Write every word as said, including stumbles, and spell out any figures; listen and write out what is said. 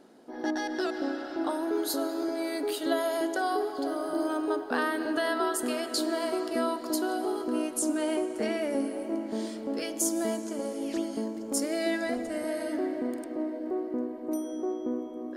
Omzum yükle doldu ama bende vazgeçmek yoktu. Bitmedi, bitmedi, bitirmedim.